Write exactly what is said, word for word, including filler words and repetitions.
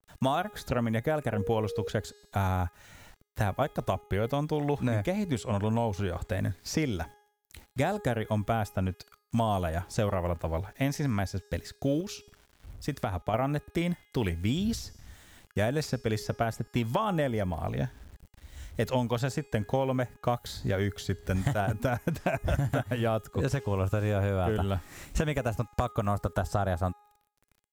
Markströmin ja Kälkärin puolustukseksi ää, tää, vaikka tappioita on tullut, niin kehitys on ollut nousujohteinen, sillä Kälkäri on päästänyt maaleja seuraavalla tavalla. Ensimmäisessä pelissä kuusi, sitten vähän parannettiin, tuli viisi, ja edellisessä pelissä päästettiin vaan neljä maalia. Et onko se sitten kolme, kaksi ja yksi sitten tää, tää, tää, tää jatku. Ja se kuulostaa ihan hyvältä. Kyllä. Se, mikä tästä on pakko nostaa tässä sarjassa on